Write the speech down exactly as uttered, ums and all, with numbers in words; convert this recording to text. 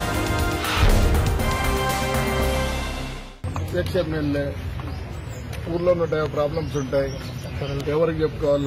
Ex MLA ఊర్లో ఉన్న problems ఉంటాయి, ఎవరికి చెప్పుకోవాలి.